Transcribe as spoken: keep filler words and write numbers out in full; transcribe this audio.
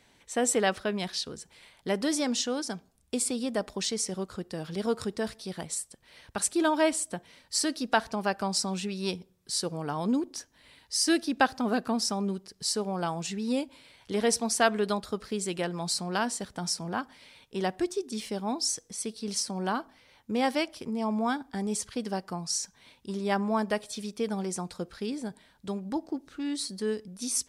Ça, c'est la première chose. La deuxième chose, essayez d'approcher ces recruteurs, les recruteurs qui restent. Parce qu'il en reste. Ceux qui partent en vacances en juillet seront là en août. Ceux qui partent en vacances en août seront là en juillet. Les responsables d'entreprise également sont là, certains sont là. Et la petite différence, c'est qu'ils sont là, mais avec néanmoins un esprit de vacances. Il y a moins d'activités dans les entreprises, donc beaucoup plus de disponibilité